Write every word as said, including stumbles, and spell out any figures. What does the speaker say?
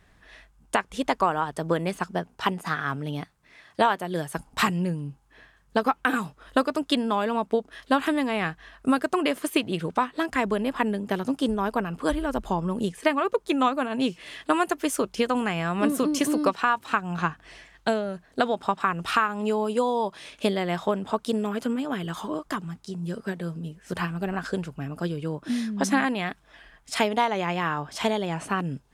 จากที่แต่ก่อนเราอาจจะเบิร์นได้สักแบบ หนึ่งพันสามร้อย อะไรเงี้ยเราอาจจะเหลือสัก หนึ่งพัน แล้วก็อ้าวเราก็ต้องกินน้อยลงมาปุ๊บแล้วทำยังไงอ่ะมันก็ต้องเดฟิซิตอีกถูกป่ะร่างกายเบิร์นได้ หนึ่งพัน แต่เราต้องกินน้อยกว่านั้นเพื่อที่เราจะผอมลงอีกแสดงว่าเราต้องกินน้อยกว่านั้นอีกแล้วมันจะไปสุดที่ตรงไหนอ่ะมันสุดที่สุขภาพพังค่ะเออระบบเผาผลาญพังโยโย่เห็นหลายๆคนพอกินน้อยจนไม่ไหวแล้วเขาก็กลับมากินเยอะกว่าเดิมอีกสุดท้ายมันก็น้ำหนักขึ้นถูกมั้ยมันก็โยโย่เพราะฉะนั้นอันเนี้ยใช้ไม่ได้ระยะยาวใช้ได้ระยะสั้น